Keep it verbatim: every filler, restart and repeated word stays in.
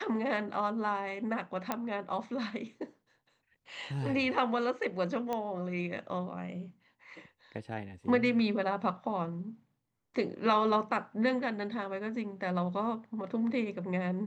ทำงานออนไลน์หนักกว่าทำงานออฟไลน์ ใชบางที่ ทำวันละสิบกว่าชั่วโมง อะไรอย่างเงี้ย โอ๊ย ก็ใช่น่ะสิ ไม่ได้มีเวลาพักผ่อน ถึงเรา เราตัดเรื่องการเดินทางไปก็จริง แต่เราก็มาทุ่มเทกับงาน